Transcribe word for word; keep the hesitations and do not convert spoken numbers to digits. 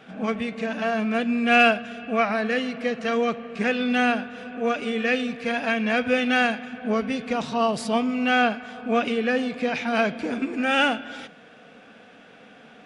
وبك آمنا وعليك توكلنا وإليك أنبنا وبك خاصمنا وإليك حاكمنا